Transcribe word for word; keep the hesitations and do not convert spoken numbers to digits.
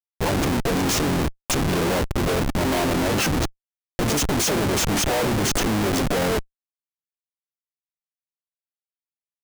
to be elected at the nominations. But just consider this, we started this two years ago.